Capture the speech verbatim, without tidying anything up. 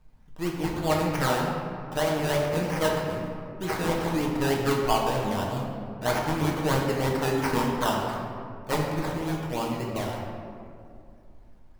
With this morning time, calling out instruction, essentially called your Papa Yana, asking each one to make their own class, and kissing each one goodbye.